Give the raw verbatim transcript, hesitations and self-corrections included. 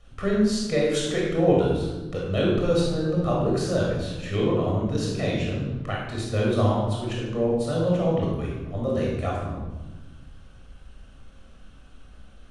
Prince gave strict orders that no person in the public service should on this occasion practice those arts which had brought so much obloquy on the late governor.